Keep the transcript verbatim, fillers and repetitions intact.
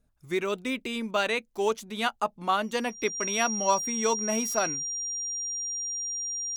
ਵਿਰੋਧੀ ਟੀਮ ਬਾਰੇ ਕੋਚ ਦੀਆਂ ਅਪਮਾਨਜਨਕ ਟਿੱਪਣੀਆਂ ਮੁਆਫ਼ੀਯੋਗ ਨਹੀਂ ਸਨ।